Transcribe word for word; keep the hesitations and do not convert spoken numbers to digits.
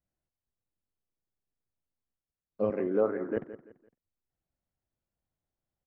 Horrible, horrible.